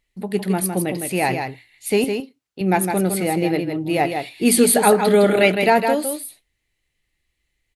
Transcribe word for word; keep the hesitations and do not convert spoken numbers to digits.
un poquito más comercial, ¿sí? ¿sí? Y más, más conocida a nivel mundial. mundial. Y sus, y sus autorretratos